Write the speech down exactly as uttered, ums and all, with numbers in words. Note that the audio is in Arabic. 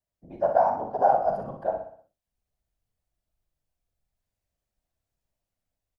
بيدافع عنه كده قام قتله بجد.